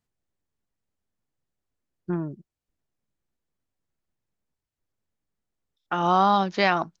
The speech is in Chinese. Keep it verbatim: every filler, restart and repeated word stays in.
嗯，哦，这样。